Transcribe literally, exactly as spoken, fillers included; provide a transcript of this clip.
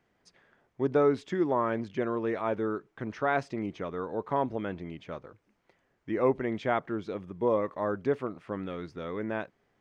with those two lines generally either contrasting each other or complementing each other. The opening chapters of the book are different from those, though, in that